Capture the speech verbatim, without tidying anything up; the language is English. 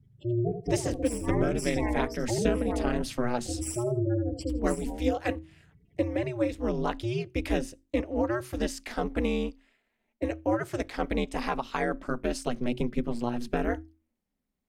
This has been the motivating factor so many times for us, where we feel, and in many ways we're lucky, because in order for this company, in order for the company to have a higher purpose, like making people's lives better,